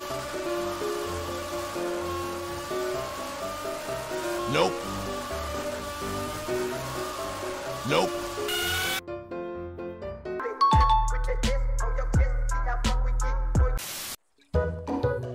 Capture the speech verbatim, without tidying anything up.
Nope. Nope.